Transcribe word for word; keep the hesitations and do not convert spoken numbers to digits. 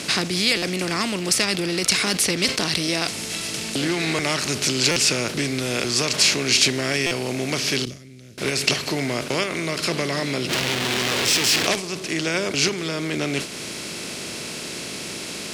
به الأمين العام والمساعد للاتحاد سامي الطاهري. اليوم انعقدت الجلسة بين وزارة الشؤون الاجتماعية وممثل رئاسة الحكومة والنقابة العامة للتعليم الأساسي، أفضت إلى جملة من النقاط